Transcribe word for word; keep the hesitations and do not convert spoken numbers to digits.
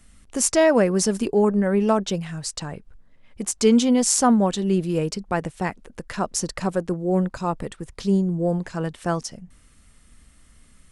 The stairway was of the ordinary lodging-house type, its dinginess somewhat alleviated by the fact that the cups had covered the worn carpet with clean, warm-coloured felting.